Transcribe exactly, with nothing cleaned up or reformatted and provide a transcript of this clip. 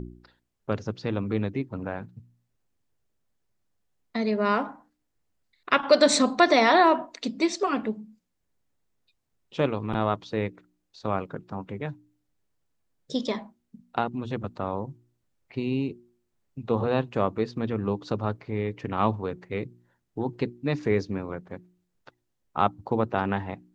पर सबसे लंबी नदी गंगा है। अरे वाह, आपको तो सब पता है यार, आप कितने स्मार्ट हो। चलो मैं अब आपसे एक सवाल करता हूँ, ठीक है। ठीक है। आप मुझे बताओ कि दो हज़ार चौबीस में जो लोकसभा के चुनाव हुए थे वो कितने फेज में हुए थे। आपको बताना है